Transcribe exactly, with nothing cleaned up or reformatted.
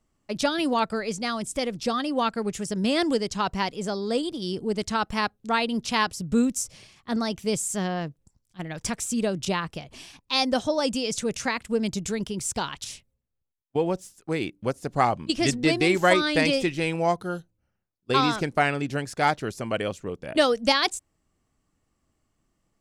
Johnny Walker is now, instead of Johnny Walker, which was a man with a top hat, is a lady with a top hat riding chaps, boots, and like this, uh, I don't know, tuxedo jacket. And the whole idea is to attract women to drinking scotch. Well, what's, wait, what's the problem? Because did, did they write thanks it, to Jane Walker? Ladies um, can finally drink scotch, or somebody else wrote that? No, that's